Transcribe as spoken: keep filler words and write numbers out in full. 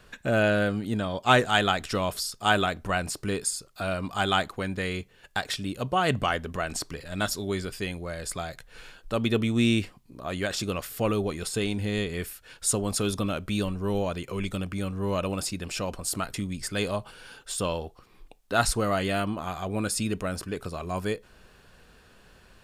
Um, you know, I, I like drafts. I like brand splits. Um, I like when they actually abide by the brand split. And that's always a thing where it's like, W W E, are you actually going to follow what you're saying here? If so-and-so is going to be on Raw, are they only going to be on Raw? I don't want to see them show up on Smack two weeks later. So that's where I am. I, I want to see the brand split because I love it.